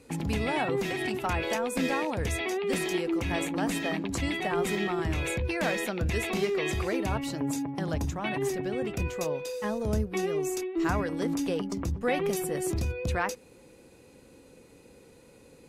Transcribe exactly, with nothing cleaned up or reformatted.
below fifty-five thousand dollars. This vehicle has less than two thousand miles. Here are some of this vehicle's great options: electronic stability control, alloy wheels, power lift gate, brake assist, track